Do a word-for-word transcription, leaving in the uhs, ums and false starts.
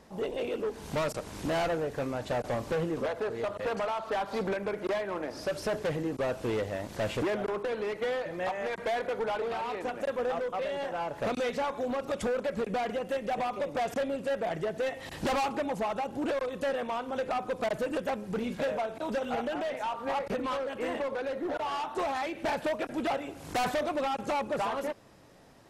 देंगे ये लोग। बहुत मैं अर्ज़ करना चाहता हूँ, पहली बात वैसे सबसे बड़ा सियासी ब्लंडर किया इन्होंने। सबसे पहली बात तो ये है काशिफ, ये लोटे लेके अपने पैर पे गुलाड़ी मारी। सबसे बड़े लोटे हमेशा हुकूमत को छोड़ के फिर बैठ जाते हैं, जब आपको पैसे मिलते बैठ जाते हैं, जब आपके मुफादात पूरे हो जाते हैं, रहमान मलिक आपको पैसे देता ब्रीफ के बाद उधर लंदन में आपने फिर मान जाते हैं। आप तो है ही पैसों के पुजारी, पैसों के बगैर तो आपको